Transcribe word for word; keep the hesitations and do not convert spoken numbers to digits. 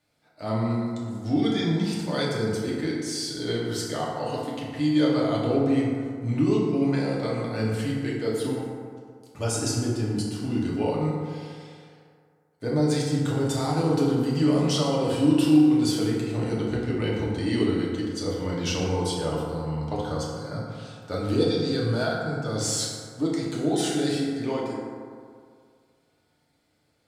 Ähm, wurde nicht weiterentwickelt. Äh, es gab auch auf Wikipedia bei Adobe nirgendwo mehr dann ein Feedback dazu, was ist mit dem Tool geworden. Wenn man sich die Kommentare unter dem Video anschaut auf YouTube, und das verlinke ich euch unter pimplebrain punkt de oder wir gehen jetzt einfach mal in die Shownotes hier auf dem Podcast, ja, dann werdet ihr merken, dass wirklich großflächig die Leute